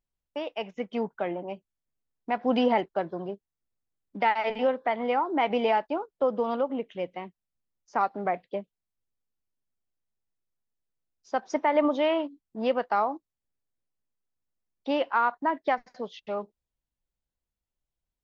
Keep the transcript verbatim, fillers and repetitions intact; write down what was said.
पे एग्जीक्यूट कर लेंगे। मैं पूरी हेल्प कर दूंगी। डायरी और पेन ले आओ, मैं भी ले आती हूँ, तो दोनों लोग लिख लेते हैं साथ में बैठ के। सबसे पहले मुझे ये बताओ कि आप ना क्या सोच रहे हो।